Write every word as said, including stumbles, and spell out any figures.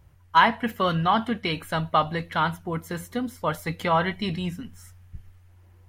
I prefer not to take some public transport systems for security reasons.